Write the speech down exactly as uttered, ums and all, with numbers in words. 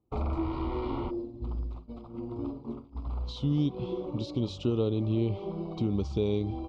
Sweet. I'm just gonna strut on in here, doing my thing.